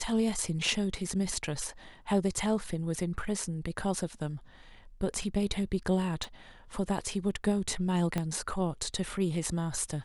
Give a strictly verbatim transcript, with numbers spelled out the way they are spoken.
Taliesin showed his mistress how that Elphin was in prison because of them, but he bade her be glad, for that he would go to Maelgan's court to free his master.